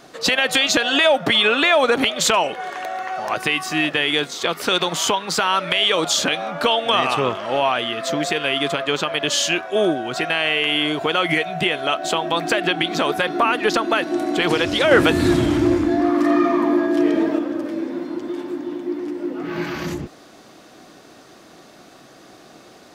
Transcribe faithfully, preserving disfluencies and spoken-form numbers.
现在追成六比六的平手。哇，这一次的一个要策动双杀没有成功啊！没错，哇，也出现了一个传球上面的失误。现在回到原点了，双方战成平手，在八局的上半追回了第二分。